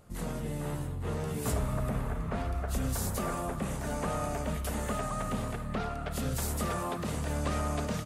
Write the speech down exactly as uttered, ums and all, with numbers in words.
Just tell me that I can. Just tell me that